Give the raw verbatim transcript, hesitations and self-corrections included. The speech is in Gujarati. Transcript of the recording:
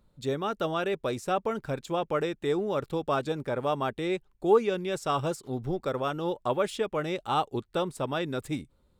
જેમાં તમારે પૈસા પણ ખર્ચવા પડે તેવું અર્થોપાર્જન કરવા માટે કોઈ અન્ય સાહસ ઊભું કરવાનો અવશ્યપણે આ ઉત્તમ સમય નથી.